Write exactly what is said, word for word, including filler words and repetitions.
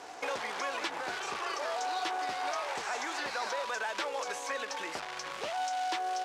I usually don't bet, but I don't want the ceiling, please.